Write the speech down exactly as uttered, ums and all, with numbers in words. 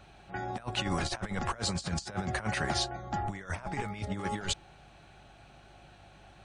L Q is having a presence in seven countries. We are happy to meet you at yours.